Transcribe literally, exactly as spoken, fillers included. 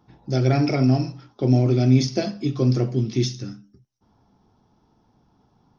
de gran renom com a organista i contrapuntista.